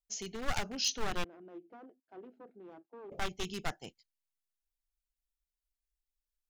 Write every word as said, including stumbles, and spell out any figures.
du abuztuaren hamaikan Kaliforniako epaitegi batek.